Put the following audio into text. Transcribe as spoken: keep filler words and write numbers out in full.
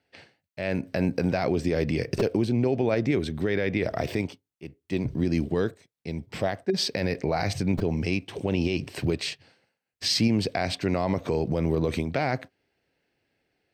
And, and, and that was the idea. It was a noble idea. It was a great idea. I think it didn't really work in practice, and it lasted until May twenty-eighth, which seems astronomical when we're looking back.